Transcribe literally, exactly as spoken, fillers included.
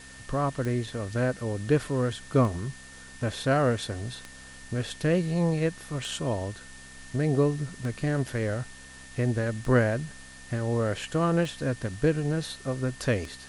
properties of that odoriferous gum, the Saracens, mistaking it for salt, mingled the camphor in their bread, and were astonished at the bitterness of the taste.